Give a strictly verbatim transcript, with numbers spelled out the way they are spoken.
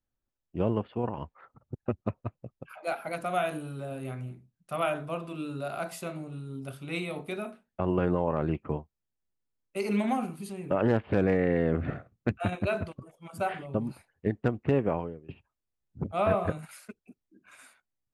يلا بسرعة. حاجة حاجة تبع ال يعني تبع ال- برضو الأكشن والداخلية وكده. الله ينور عليك اهو. إيه الممر مفيش غيره. آه، يا سلام. أنا بجد والله ما سهلة طب والله. انت متابع اهو يا باشا. آه